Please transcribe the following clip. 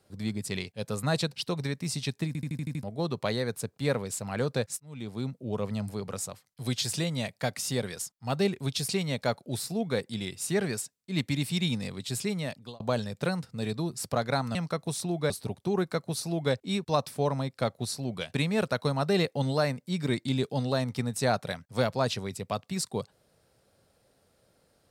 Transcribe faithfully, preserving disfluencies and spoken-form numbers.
двигателей. Это значит, что к две тысячи тридцатому году появятся первые самолеты с нулевым уровнем выбросов. Вычисление как сервис. Модель вычисления как услуга или сервис или периферийные вычисления – глобальный тренд наряду с программным как услуга, структурой как услуга и платформой как услуга. Пример такой модели – онлайн-игры или онлайн-кинотеатры. Вы оплачиваете подписку